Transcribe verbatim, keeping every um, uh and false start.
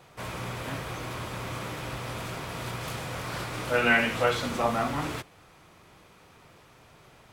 Are there any questions on that one?